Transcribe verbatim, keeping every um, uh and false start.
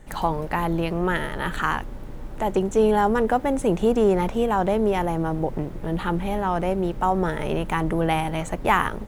ของการเลี้ยงหมานะคะแต่จริงๆแล้วมันก็เป็นสิ่งที่ดีนะที่เราได้มีอะไรมาบ่นมันทำให้เราได้มีเป้าหมายในการดูแลอะไรสักอย่าง